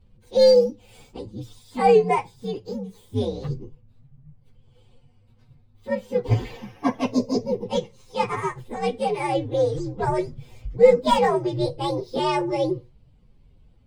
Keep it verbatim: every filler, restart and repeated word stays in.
See? Thank you so much to Insane for supplying the sharks. I don't know really, right? We'll get on with it then, shall we?